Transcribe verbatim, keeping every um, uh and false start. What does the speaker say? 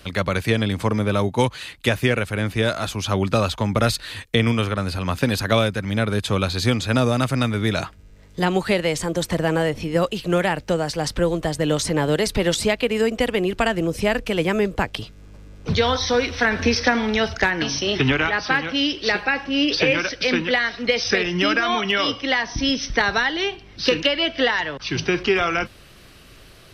el que aparecía en el informe de la U C O, que hacía referencia a sus abultadas compras en unos grandes almacenes. Acaba de terminar, de hecho, la sesión. Senado, Ana Fernández Vila. La mujer de Santos Cerdán ha decidido ignorar todas las preguntas de los senadores, pero sí ha querido intervenir para denunciar que le llamen Paqui. Yo soy Francisca Muñoz Cano. Sí. Señora, la Paqui, señor, la Paqui señora, es en señor, plan despectivo y clasista, ¿vale? Sí. Que quede claro. Si usted quiere hablar...